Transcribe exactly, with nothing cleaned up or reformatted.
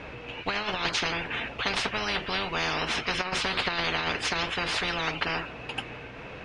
Whale watching, principally blue whales, is also carried out south of Sri Lanka.